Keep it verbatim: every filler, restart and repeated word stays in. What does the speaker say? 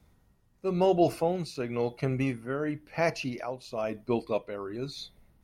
The mobile phone signal can be very patchy outside built-up areas.